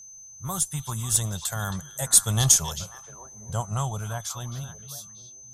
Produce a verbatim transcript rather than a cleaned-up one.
Most people using the term exponentially don't know what it actually means.